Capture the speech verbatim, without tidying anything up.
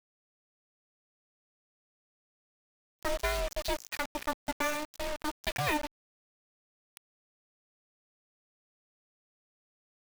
Sometimes you just have to come to mind to let you go.